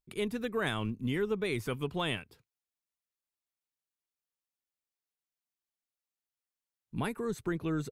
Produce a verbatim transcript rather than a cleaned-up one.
into the ground near the base of the plant. Micro sprinklers